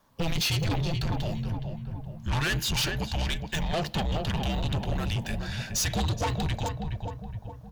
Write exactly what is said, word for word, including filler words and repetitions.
Omicidio a Monterotondo. Lorenzo Sciacquatori è morto a Monterotondo dopo una lite, secondo quanto ricordo.